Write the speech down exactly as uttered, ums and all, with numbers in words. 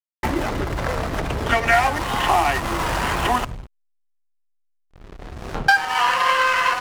So now it's time for